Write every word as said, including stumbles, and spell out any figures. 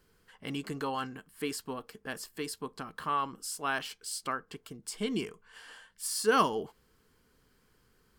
And you can go on Facebook. That's facebook.com slash start to continue. So